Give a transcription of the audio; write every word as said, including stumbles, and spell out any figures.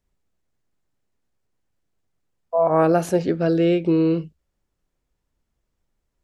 Oh, lass mich überlegen.